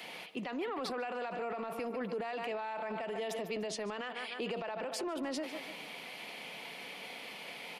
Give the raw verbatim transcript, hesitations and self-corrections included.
Y también vamos a hablar de la programación cultural que va a arrancar ya este fin de semana y que para próximos meses